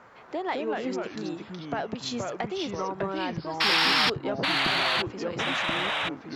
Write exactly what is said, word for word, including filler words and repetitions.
then like then it will like feel sticky, sticky but which is but I think is normal lah because you put your body is part of your face, so it's actually